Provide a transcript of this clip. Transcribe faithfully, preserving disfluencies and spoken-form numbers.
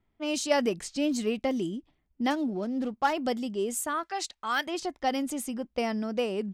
ಇಂಡೋನೇಷ್ಯಾದ್ exchange ರೇಟಲ್ಲಿ ನಂಗ್ ಒಂದ್ ರೂಪಾಯಿ ಬದ್ಲಿಗೆ ಸಾಕಷ್ಟ್ ಆ ದೇಶದ್ ಕರೆನ್ಸಿ ಸಿಗುತ್ತೆ ಅನ್ನೋದೇ